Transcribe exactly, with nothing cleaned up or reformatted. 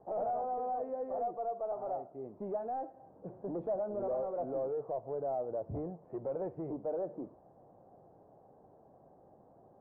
Ay, ay, pará, pará, pará, pará. Sí. Si ganás, le estás dando la mano a Brasil. Lo dejo afuera a Brasil. Si perdés, sí. Si perdés, sí.